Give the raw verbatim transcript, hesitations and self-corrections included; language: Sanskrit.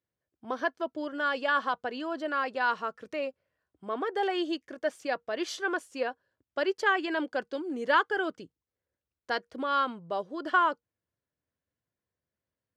महत्त्वपूर्णायाः परियोजनायाः कृते मम दलैः कृतस्य परिश्रमस्य परिचायनं कर्तुं निराकरोति, तत् मां बहुधा